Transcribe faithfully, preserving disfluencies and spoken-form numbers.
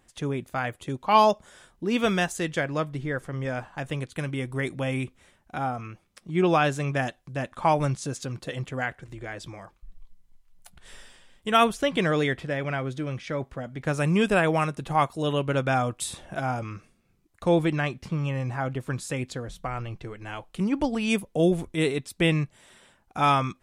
two eight five two. Call, leave a message. I'd love to hear from you. I think it's going to be a great way um, utilizing that, that call-in system to interact with you guys more. You know, I was thinking earlier today when I was doing show prep, because I knew that I wanted to talk a little bit about um, covid nineteen and how different states are responding to it now. Can you believe over it's been um,